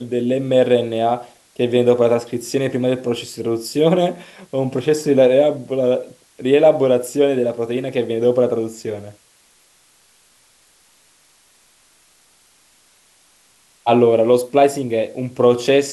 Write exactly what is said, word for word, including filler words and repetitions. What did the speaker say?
dell'mRNA che viene dopo la trascrizione prima del processo di traduzione o un processo di rielabola- rielaborazione della proteina che viene dopo la traduzione? Allora, lo splicing è un processo